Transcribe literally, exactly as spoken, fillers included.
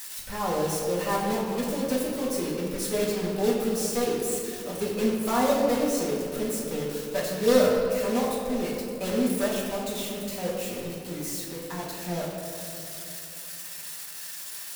Powers will have no little difficulty in persuading Balkan states of the inviolability of the principle that Europe cannot permit any fresh partition of territory in the East without her.